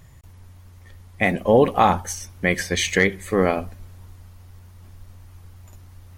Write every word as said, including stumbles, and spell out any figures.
An old ox makes a straight furrow.